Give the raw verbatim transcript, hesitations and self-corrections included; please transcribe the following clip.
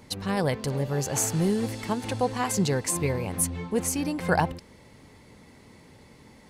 Pilot delivers a smooth, comfortable passenger experience with seating for up to